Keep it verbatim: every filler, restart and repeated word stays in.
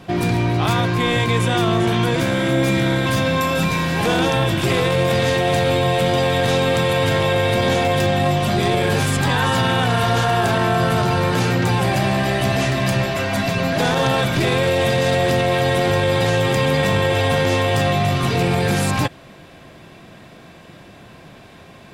Our king is on the move. The king is coming. The king is coming.